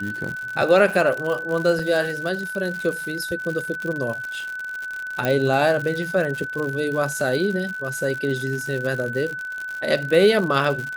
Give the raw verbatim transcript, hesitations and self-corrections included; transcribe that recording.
Cara. Agora, cara, uma, uma das viagens mais diferentes que eu fiz foi quando eu fui pro norte. Aí lá era bem diferente. Eu provei o açaí, né? O açaí que eles dizem ser verdadeiro. É bem amargo.